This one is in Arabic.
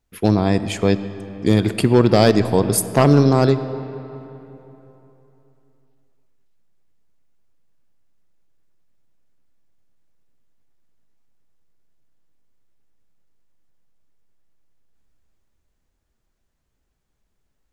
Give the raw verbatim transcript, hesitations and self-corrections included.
تليفون عادي شوية، يعني الكيبورد عادي خالص تتعامل من عليه.